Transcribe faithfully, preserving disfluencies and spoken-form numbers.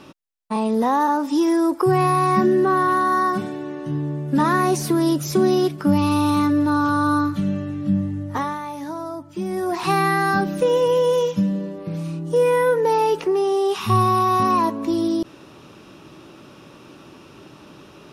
I love you, Grandma, my sweet, sweet Grandma. I hope you're healthy, you make me happy.